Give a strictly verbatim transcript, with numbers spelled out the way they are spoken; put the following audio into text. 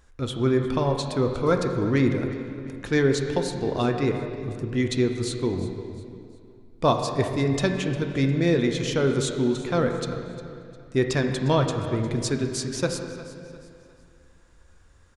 as will impart to a poetical reader the clearest possible idea of the beauty of the school. But if the intention had been merely to show the school's character, the attempt might have been considered successful.